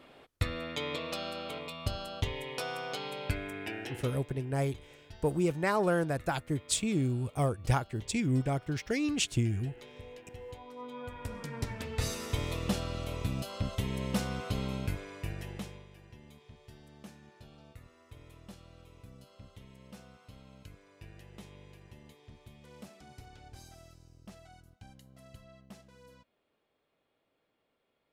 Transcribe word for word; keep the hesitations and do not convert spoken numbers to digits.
for opening night. But we have now learned that Doctor Two, or Doctor Two, Doctor Strange two,